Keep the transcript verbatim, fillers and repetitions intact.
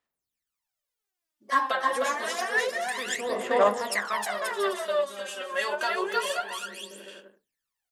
他本来就是退休了，然后他讲话讲的就是就是没有更有历史。